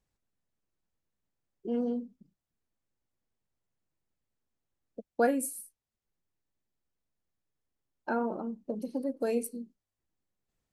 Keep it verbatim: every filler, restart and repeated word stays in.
مم. كويس. اه اه، طب دي حاجة كويسة.